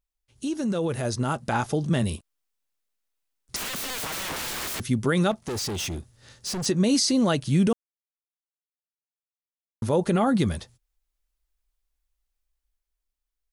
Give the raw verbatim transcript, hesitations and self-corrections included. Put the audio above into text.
even though it has not baffled many. If you bring up this issue, since it may seem like you don't provoke an argument.